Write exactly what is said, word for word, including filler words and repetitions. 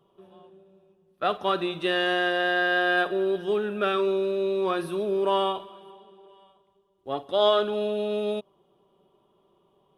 فقد جاءوا ظلما وزورا وقالوا